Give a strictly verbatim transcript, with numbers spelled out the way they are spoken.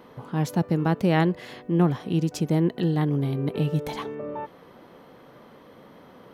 hastapen batean nola iritsi den lanunen egitera.